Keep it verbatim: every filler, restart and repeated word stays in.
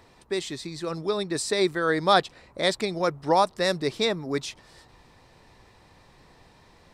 Suspicious. He's unwilling to say very much, asking what brought them to him, which